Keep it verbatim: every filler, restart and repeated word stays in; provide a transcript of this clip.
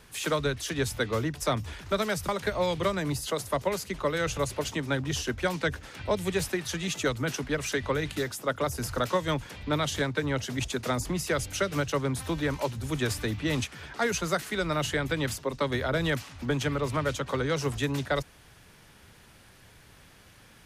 w środę trzydziestego lipca. Natomiast walkę o obronę Mistrzostwa Polski Kolejorz rozpocznie w najbliższy piątek o dwudziestej trzydzieści od meczu pierwszej kolejki Ekstraklasy z Krakowią. Na naszej antenie oczywiście transmisja z przedmeczowym studiem od dwudziestej pięć. A już za chwilę na naszej antenie w Sportowej Arenie będziemy rozmawiać o Kolejorzu w dziennikarstwie.